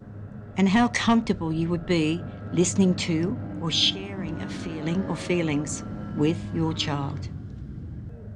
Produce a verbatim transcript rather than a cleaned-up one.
and how comfortable you would be listening to or sharing a feeling or feelings with your child.